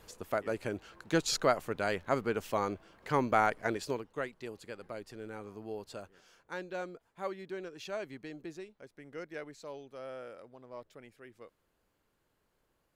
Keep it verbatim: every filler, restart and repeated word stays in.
It's the fact they can go, just go out for a day, have a bit of fun, come back, and it's not a great deal to get the boat in and out of the water. And um, how are you doing at the show? Have you been busy? It's been good, yeah. We sold uh, one of our twenty-three foot